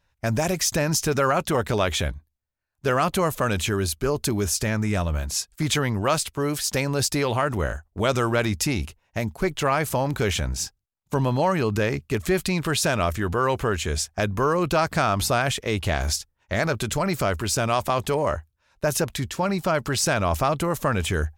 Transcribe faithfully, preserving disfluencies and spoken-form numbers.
And that extends to their outdoor collection. Their outdoor furniture is built to withstand the elements, featuring rust-proof stainless steel hardware, weather-ready teak, and quick-dry foam cushions. For Memorial Day, get fifteen percent off your Burrow purchase at burrow.com slash ACAST and up to twenty-five percent off outdoor. That's up to twenty-five percent off outdoor furniture